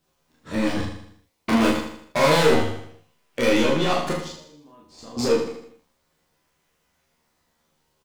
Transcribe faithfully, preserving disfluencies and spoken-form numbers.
And I'm like, oh, yeah, you'll be out for seven months. I was like,